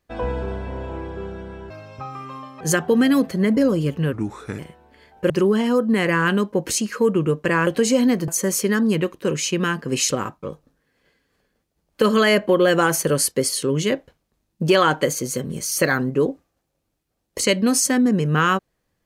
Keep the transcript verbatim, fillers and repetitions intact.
Zapomenout nebylo jednoduché. Pro druhého dne ráno po příchodu do práce, protože hned se si na mě doktor Šimák vyšlápl. Tohle je podle vás rozpis služeb? Děláte si ze mě srandu? Před nosem mi má